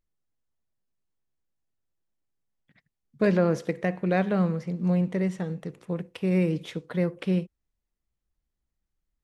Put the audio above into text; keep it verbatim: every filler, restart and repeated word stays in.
Pues lo espectacular, lo vemos in- muy interesante porque de hecho creo que